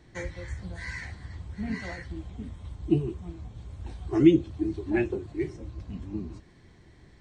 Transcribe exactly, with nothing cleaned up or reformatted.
メントは効いてる。うん。まあミントって言うとメントですね。うん。